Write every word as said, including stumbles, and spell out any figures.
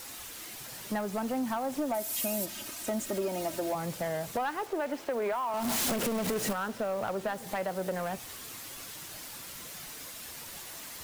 And I was wondering, how has your life changed since the beginning of the war on terror? Well, I had to register with y'all. When I came through Toronto, I was asked if I'd ever been arrested.